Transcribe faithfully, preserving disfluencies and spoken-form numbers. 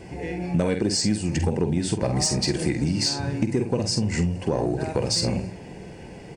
Não é preciso de compromisso para me sentir feliz e ter o coração junto a outro coração.